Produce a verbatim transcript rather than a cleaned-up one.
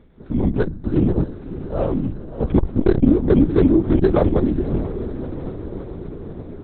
komplett drin. Ähm, das macht vielleicht nur, wenn, wenn du, wenn dir langweilig ist.